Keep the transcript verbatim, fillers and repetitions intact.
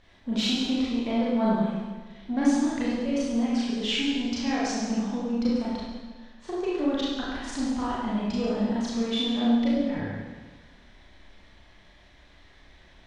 When she came to the end of one life, it must not be to face the next with the shrinking terror of something wholly different, something for which accustomed thought and ideal and aspiration had unfitted her.